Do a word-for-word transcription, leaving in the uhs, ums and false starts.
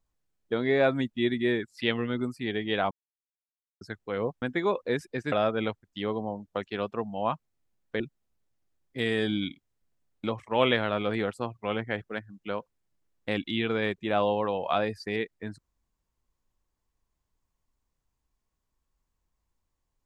Tengo que admitir que siempre me consideré que era ese juego. México es ese ¿verdad? Del objetivo como cualquier otro MOBA. El, el- los roles, ¿verdad? Los diversos roles que hay, por ejemplo, el ir de tirador o A D C en